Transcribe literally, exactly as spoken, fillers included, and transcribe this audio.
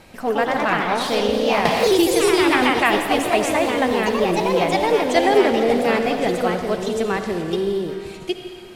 ของรัฐบาลออสเตรเลียที่จะชี้นำการเปลี่ยนไปใช้พลังงานหมุนเวียนจะเริ่มดำเนินการในเดือนกรกฎาคมที่จะมาถึงนี้